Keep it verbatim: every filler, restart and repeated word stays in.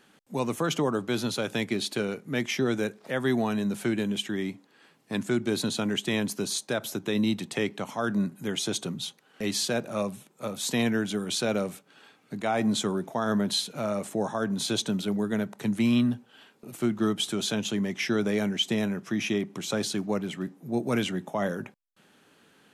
Well, the first order of business, I think, is to make sure that everyone in the food industry and food business understands the steps that they need to take to harden their systems. A set of, of standards or a set of guidance or requirements uh, for hardened systems, and we're going to convene food groups to essentially make sure they understand and appreciate precisely what is re- what is required.